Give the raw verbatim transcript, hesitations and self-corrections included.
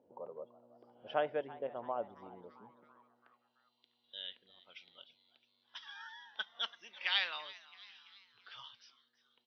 Oh Gott, oh Gott. Wahrscheinlich werde ich ihn gleich nochmal besiegen müssen. Äh, ich bin auf der falschen Seite. Sieht geil aus. Oh Gott.